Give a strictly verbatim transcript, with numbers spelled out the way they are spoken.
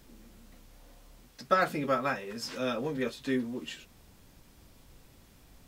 The bad thing about that is uh, I won't be able to do which